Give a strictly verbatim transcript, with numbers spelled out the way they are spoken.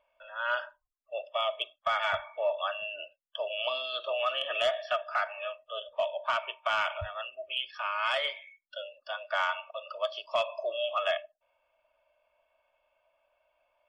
นะพวกปลาปิดปากพวกอันถุงมือถุงอันนี้แหละสำคัญโดยเฉพาะกับผ้าปิดปากนะมันบ่มีขายถึงทางการเพิ่นก็ว่าสิครอบคลุมนั่นแหละ